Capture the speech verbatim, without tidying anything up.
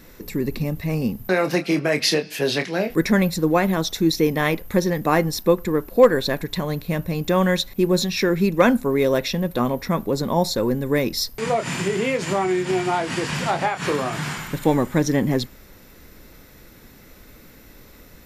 through the campaign. I don't think he makes it physically. Returning to the White House Tuesday night, President Biden spoke to reporters after telling campaign donors he wasn't sure he'd run for re-election if Donald Trump wasn't also in the race. Look, he is running, and I just I have to run. The former president has